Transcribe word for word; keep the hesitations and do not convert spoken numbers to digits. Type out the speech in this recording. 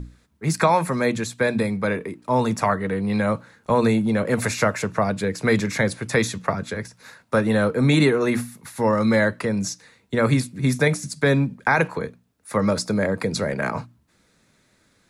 he's calling for major spending, but it only targeted, you know, only, you know, infrastructure projects, major transportation projects. But, you know, immediately f- for Americans, you know, he's he thinks it's been adequate for most Americans right now.